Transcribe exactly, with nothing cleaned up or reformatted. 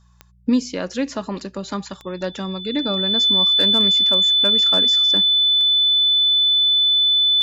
მისი აზრით, სახელმწიფო სამსახური და ჯამაგირი გავლენას მოახდენდა მისი თავისუფლების ხარისხზე.